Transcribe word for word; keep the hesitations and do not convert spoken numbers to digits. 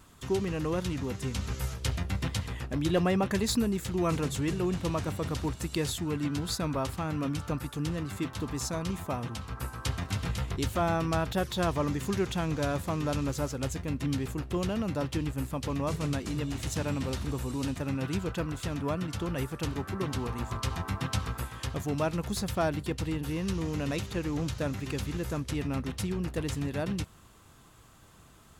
ko minanao ary ny lohateny. Mila mahay makalesona ny filohan'ny Rajoelina hoy ny mpamakafaka politika Soa Limosa mba ahafahany mamita ampitoniana ny fepitoampiasany faharoa. Efa mahatratra valo ambin'ny folo ireo tranga fanolanana zaza latsaka ny dimy ambin'ny folo taona nandalo teo anivon'ny fampanoavana eny amin'ny fitsarana ambaratonga voalohany Antananarivo hatramin'ny fiandohany ny taona efatra amby roapolo amby roa arivo. Voamarina kosa fa alika pirenireny no nanaikitra ireo omby tany Brickaville tamin'ny herinandro ity ny Tale Général ny